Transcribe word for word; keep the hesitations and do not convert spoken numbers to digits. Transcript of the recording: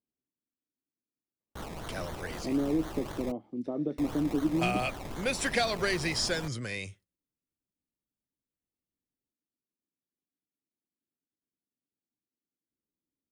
Calabrese. انا وسطك صراحه انت عندك مكان تجيب منه. Uh, Mister Calabrese sends me